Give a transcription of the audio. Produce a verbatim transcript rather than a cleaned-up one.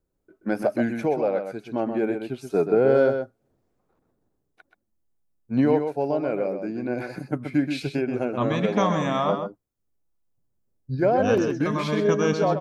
Mesela ülke olarak seçmem gerekirse de New York falan herhalde. Yine büyük şehirlerden. Amerika mı ya? Yani Gerçekten büyük Amerika'da şehirlerin yaşayacak